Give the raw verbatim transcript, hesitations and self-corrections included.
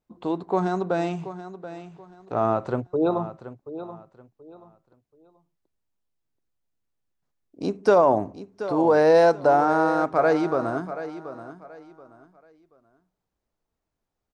Tudo correndo bem. Correndo bem. Tá tranquilo? Tá tranquilo? Tá tranquilo? Tranquilo? Então, tu Então, é tu da é Paraíba, da né? Paraíba, né? Paraíba, né? Paraíba, né?